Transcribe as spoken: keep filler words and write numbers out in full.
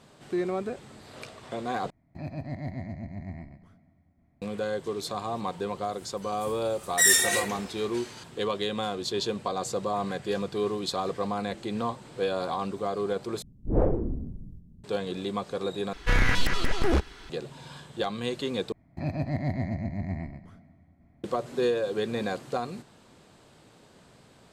තියෙනවද? නෑ. විධායකවරු සහ මධ්‍යම කාරක සභාව, ප්‍රාදේශීය සභා මන්ත්‍රීවරු, ඒ වගේම විශේෂයෙන් පළාත් සභා මැති ඇමතිවරු විශාල ප්‍රමාණයක් ඉන්නවා. ඔය ආණ්ඩුකාරවරු ඇතුළු තෙන් ඉල්ලීමක් කරලා තියෙනවා කියලා. යම් හේකින් එතුපත් වෙන්නේ නැත්තම්